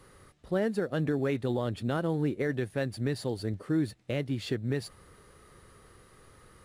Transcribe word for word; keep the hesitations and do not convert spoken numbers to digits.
Plans are underway to launch not only air defense missiles and cruise, anti-ship missiles,